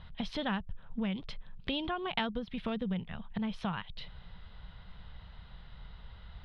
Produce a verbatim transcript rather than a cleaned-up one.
I stood up, went, leaned on my elbows before the window, and I saw it.